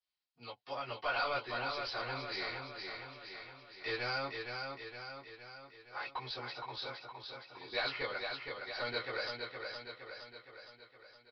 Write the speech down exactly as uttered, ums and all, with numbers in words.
No, pa- no paraba, teníamos examen de... Era, era, era, era, ay, ¿cómo se llama esta cosa? Esta cosa, este, de álgebra, de álgebra, examen de álgebra, examen de álgebra, examen de álgebra, examen de álgebra, examen de álgebra.